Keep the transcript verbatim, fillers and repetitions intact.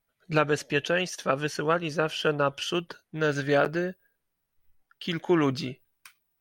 Dla bezpieczeństwa wysyłali zawsze naprzód na zwiady kilku ludzi.